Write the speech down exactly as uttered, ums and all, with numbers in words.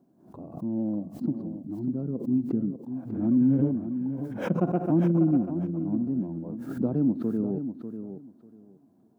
うん、そうそう、なんであれは浮いてるの？何色？何色？アニメにもなんで漫画？誰もそれを